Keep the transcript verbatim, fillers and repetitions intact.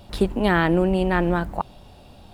คิดงานนู่นนี่นั่นมากกว่า